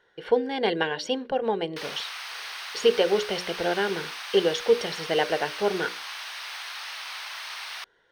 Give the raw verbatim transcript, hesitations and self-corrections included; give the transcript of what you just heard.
Difunden el magazine por momentos. Si te gusta este programa y lo escuchas desde la plataforma